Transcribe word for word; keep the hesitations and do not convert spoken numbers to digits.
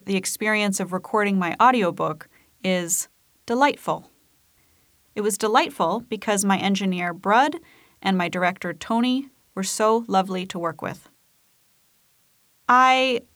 the experience of recording my audiobook is delightful. It was delightful because my engineer, Brud, and my director, Tony, were so lovely to work with. I